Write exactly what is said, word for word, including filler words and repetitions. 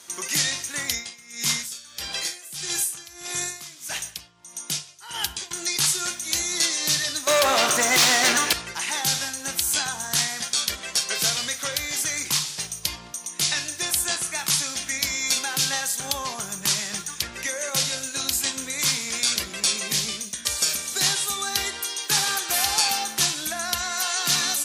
Forget it, please. It's these things I don't need to get involved in. I haven't the time. It's driving me crazy. And this has got to be my last warning. Girl, you're losing me. There's a way that I love and lust.